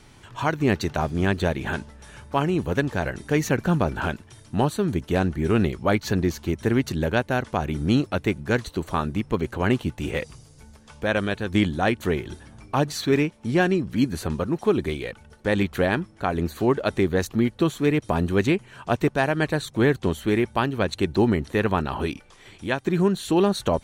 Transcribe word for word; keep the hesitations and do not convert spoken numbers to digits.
ਹੜ੍ਹ ਦੀਆਂ ਚੇਤਾਵਨੀਆਂ ਜਾਰੀ ਹਨ। ਪਾਣੀ ਵਧਣ ਕਾਰਨ ਕਈ ਸੜਕਾਂ ਬੰਦ ਹਨ। ਮੌਸਮ ਵਿਗਿਆਨ ਬਿਊਰੋ ਨੇ ਵਾਈਟ ਸੰਡੇਜ਼ ਖੇਤਰ ਵਿੱਚ ਲਗਾਤਾਰ ਭਾਰੀ ਮੀਂਹ ਅਤੇ ਗਰਜ ਤੂਫਾਨ ਦੀ ਭਵਿੱਖਬਾਣੀ ਕੀਤੀ ਹੈ। ਪੈਰਾਮੀਟਰ ਦੀ ਲਾਈਟ ਰੇਲ ਅੱਜ ਸਵੇਰੇ ਯਾਨੀ ਵੀਹ ਦਸੰਬਰ ਨੂੰ ਖੁੱਲ੍ਹ ਗਈ ਹੈ। ਪਹਿਲੀ ਟ੍ਰੈਮ ਕਾਰਲਿੰਗਸਫੋਰਡ ਅਤੇ ਵੈਸਟਮੀਟ ਤੋਂ ਸਵੇਰੇ ਪੰਜ ਵਜੇ ਅਤੇ ਪੈਰਾਮੀਟਰ ਸਕੁਏਅਰ ਤੋਂ ਸਵੇਰੇ ਪੰਜ ਵੱਜ ਕੇ ਦੋ ਮਿੰਟ ਤੇ ਰਵਾਨਾ ਹੋਈ। ਯਾਤਰੀ ਹੁਣ ਸੋਲਾਂ ਸਟਾਪ